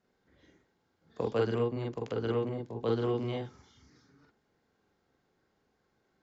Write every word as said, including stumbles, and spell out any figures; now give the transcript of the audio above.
Поподробнее, поподробнее, поподробнее.